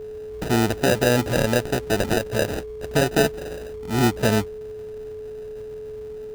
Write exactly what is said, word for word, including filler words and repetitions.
You can